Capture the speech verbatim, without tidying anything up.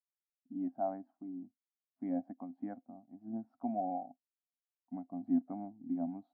y esa vez fui, fui a ese concierto. Ese es como, como el concierto, digamos,